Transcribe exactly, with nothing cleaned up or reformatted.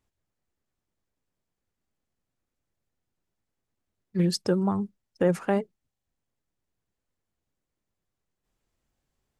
Justement, c'est vrai.